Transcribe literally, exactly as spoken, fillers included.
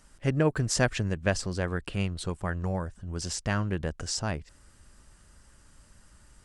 had no conception that vessels ever came so far north and was astounded at the sight.